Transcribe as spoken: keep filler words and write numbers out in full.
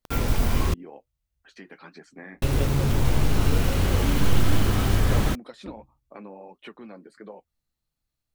をしていた感じですね。昔の、あの曲なんですけど、